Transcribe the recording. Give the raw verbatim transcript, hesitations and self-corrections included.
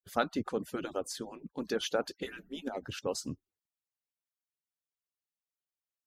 Fanti-Konföderation und der Stadt Elmina geschlossen.